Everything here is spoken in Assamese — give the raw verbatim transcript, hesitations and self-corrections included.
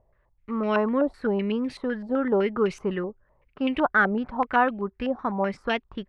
মই মোৰ ছুইমিং ছ্যুটযোৰ লৈ গৈছিলো কিন্তু আমি থকাৰ গোটেই সময়ছোৱাত ঠিক